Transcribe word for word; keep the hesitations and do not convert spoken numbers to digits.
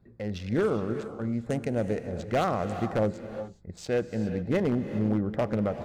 as yours, or are you thinking of it as God's? Because it said in the beginning, when we were talking about the